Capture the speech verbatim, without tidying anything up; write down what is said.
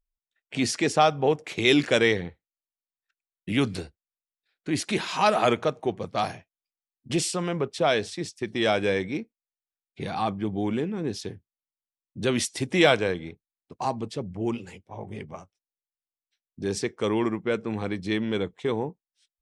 कि इसके साथ बहुत खेल करे हैं, युद्ध, तो इसकी हर हरकत को पता है। जिस समय बच्चा ऐसी स्थिति आ जाएगी कि आप जो बोले ना, जैसे जब स्थिति आ जाएगी तो आप बच्चा बोल नहीं पाओगे। बात जैसे करोड़ रुपया तुम्हारी जेब में रखे हो